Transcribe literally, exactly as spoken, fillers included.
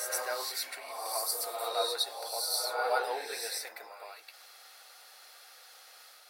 down the street past some flowers in pots, while holding a second bike.